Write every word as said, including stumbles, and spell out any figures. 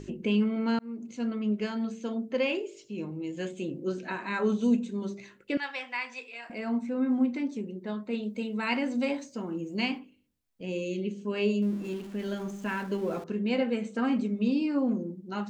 Tem uma, se eu não me engano, são três filmes, assim, os, a- a- os últimos, porque na verdade é, é um filme muito antigo, então tem, tem várias versões, né? É, ele foi, ele foi lançado, a primeira versão é de mil novecentos